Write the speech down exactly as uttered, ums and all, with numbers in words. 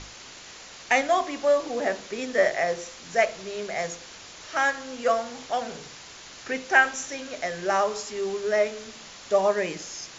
I know people who have been the exact name as Han Yong Hong, Pritam Singh and Lau Siew Lang Doris.